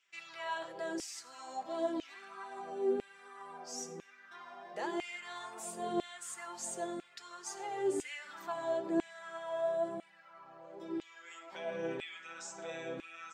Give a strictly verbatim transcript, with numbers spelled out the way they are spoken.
na sua luz, da herança a seus santos reservada, do império das trevas.